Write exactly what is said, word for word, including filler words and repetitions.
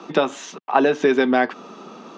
Das alles sehr, sehr merkwürdig.